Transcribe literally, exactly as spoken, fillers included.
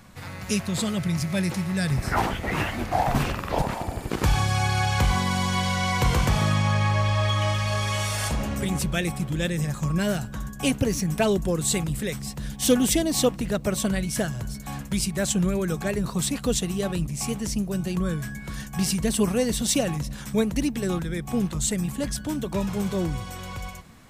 Estos son los principales titulares. Principales titulares de la jornada es presentado por Semiflex, soluciones ópticas personalizadas. Visita su nuevo local en José Escocería veintisiete cincuenta y nueve. Visita sus redes sociales o en doble u doble u doble u punto semiflex punto com punto u y.